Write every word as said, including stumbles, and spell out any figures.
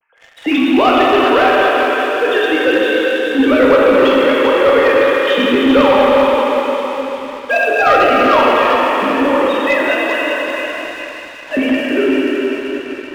See, logic is correct, but just because no matter what the mission you're going is, keep it going. That's the power that you know. You don't understand that. I mean,